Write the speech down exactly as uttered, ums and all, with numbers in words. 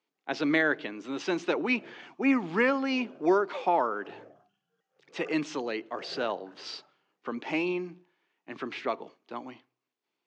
as Americans, in the sense that we, we really work hard to insulate ourselves from pain and from struggle, don't we?